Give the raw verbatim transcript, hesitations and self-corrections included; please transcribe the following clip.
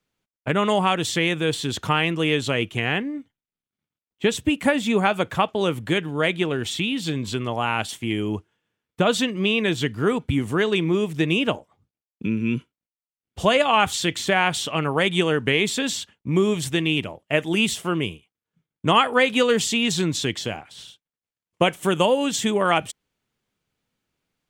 I don't know how to say this as kindly as I can. Just because you have a couple of good regular seasons in the last few doesn't mean as a group you've really moved the needle. Mm-hmm. Playoff success on a regular basis moves the needle, at least for me. Not regular season success. But for those who are upset,